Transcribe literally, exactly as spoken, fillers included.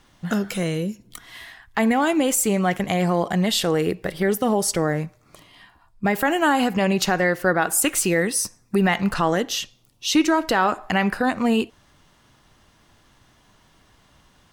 Okay. I know I may seem like an a-hole initially, but here's the whole story. My friend and I have known each other for about six years. We met in college. She dropped out, and I'm currently...